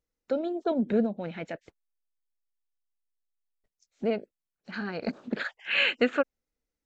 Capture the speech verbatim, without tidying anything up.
ドミントン部の方に入っちゃって。ではい。で、そ